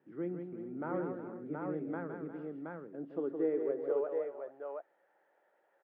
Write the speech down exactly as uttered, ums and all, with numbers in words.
drinking, marrying, marrying, marrying, marrying, until a day when no